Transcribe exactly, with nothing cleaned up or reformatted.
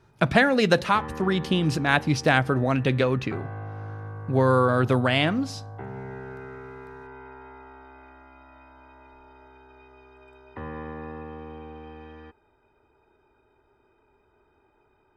Apparently, the top three teams that Matthew Stafford wanted to go to were the Rams,